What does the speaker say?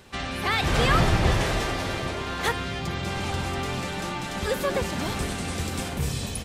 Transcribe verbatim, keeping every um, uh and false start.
嘘でしょ。